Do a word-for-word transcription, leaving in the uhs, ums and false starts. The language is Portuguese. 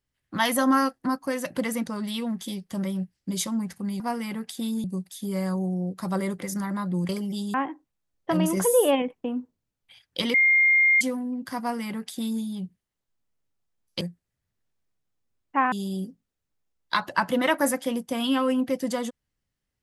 Mas é uma, uma coisa, por exemplo, eu li um que também mexeu muito comigo, Cavaleiro que, que é o Cavaleiro Preso na Armadura. Ele, Ah, eu não também sei nunca li se, esse. ele é de um cavaleiro que Tá. a, a primeira coisa que ele tem é o ímpeto de ajudar.